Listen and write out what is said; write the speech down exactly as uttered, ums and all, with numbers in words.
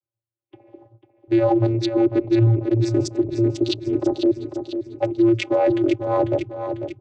The omens open the open systems and you try to ignore them.